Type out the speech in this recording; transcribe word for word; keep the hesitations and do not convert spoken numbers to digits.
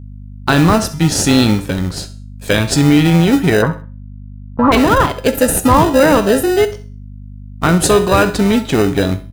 I must be seeing things. Fancy meeting you here. Why not? It's a small world, isn't it? I'm so glad to meet you again.